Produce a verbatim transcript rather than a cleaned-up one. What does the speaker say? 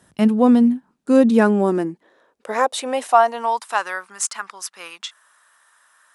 And woman, good young woman, perhaps you may find an old feather of Miss Temple's page.